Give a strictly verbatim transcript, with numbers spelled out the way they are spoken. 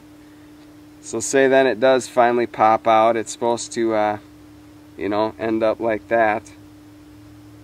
So say then it does finally pop out, it's supposed to uh, you know, end up like that.